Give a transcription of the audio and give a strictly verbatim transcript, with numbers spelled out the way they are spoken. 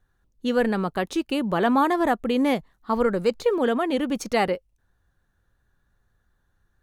இவர் நம்ம கட்சிக்கு பலமானவர் அப்படின்னு அவரோட வெற்றி மூலமா நிரூபிச்சுட்டாரு.